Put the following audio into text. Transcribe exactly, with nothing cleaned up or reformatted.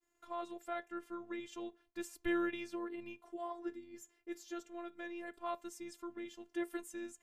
causal factor for racial disparities or inequalities. It's just one of many hypotheses for racial differences